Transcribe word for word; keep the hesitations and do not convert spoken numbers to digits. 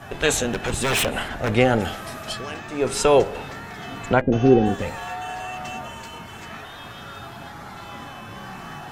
Get this into position. Again, plenty of soap. It's not going to hurt anything.